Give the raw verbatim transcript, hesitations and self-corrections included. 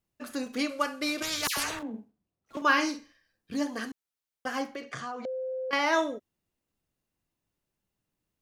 หนังสือพิมพ์วันนี้หรือยังรู้ไหมเรื่องนั้นกลายเป็นข่าวแล้ว